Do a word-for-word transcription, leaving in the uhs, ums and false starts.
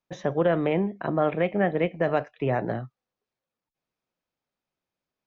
segurament amb el regne grec de Bactriana.